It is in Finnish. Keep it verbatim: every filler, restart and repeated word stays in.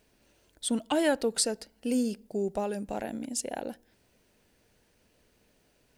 Sun ajatukset liikkuu paljon paremmin siellä.